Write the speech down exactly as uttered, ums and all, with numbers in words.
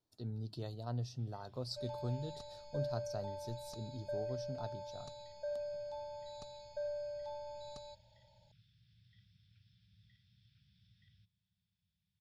im nigerianischen Lagos gegründet und hat seinen Sitz im ivorischen Abidjan.